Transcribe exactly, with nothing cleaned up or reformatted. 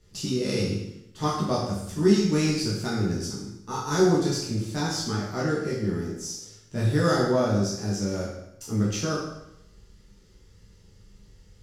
T A talked about the three waves of feminism. I will just confess my utter ignorance that here I was as a, a mature